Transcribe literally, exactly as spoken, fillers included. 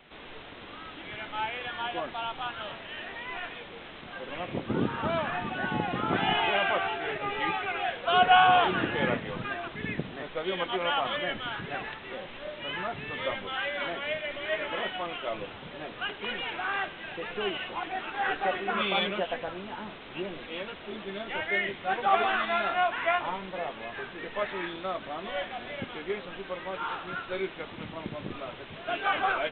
Στα δύο μαρτύρια να πάνε. Ναι, ναι. Περνάς στον τάμπο. Ναι. Περνάς πάνω κι άλλο. Ναι. Και ποιο είσαι. Εσύ αφήνει πάνω για τα καμίνια. Α, βγαίνει. Ένας που είναι την έννοια θα στέλνει πάνω και βγαίνει Ελληνά. Α, μπράβο. Και πας ο Ελληνά πάνω και βγαίνεις αυτό που περνάς και είναι στερείς και αυτό είναι πάνω πάνω.